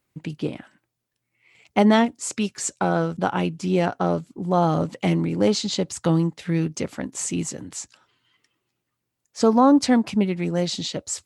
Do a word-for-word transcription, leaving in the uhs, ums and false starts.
began. And that speaks of the idea of love and relationships going through different seasons. So long-term committed relationships